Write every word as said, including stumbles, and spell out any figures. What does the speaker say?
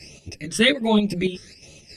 And today we're going to be